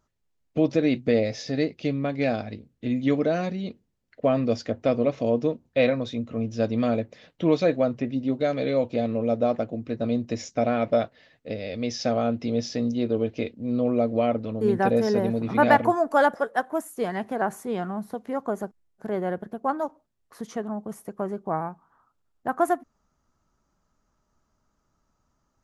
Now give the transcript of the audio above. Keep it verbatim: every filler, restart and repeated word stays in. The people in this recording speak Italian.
Potrebbe essere che magari gli orari, quando ha scattato la foto, erano sincronizzati male. Tu lo sai quante videocamere ho che hanno la data completamente starata, eh, messa avanti, messa indietro perché non la guardo, non mi Sì, da interessa di telefono. Vabbè, modificarla. comunque la, la questione è che là sì, io non so più a cosa credere, perché quando succedono queste cose qua, la cosa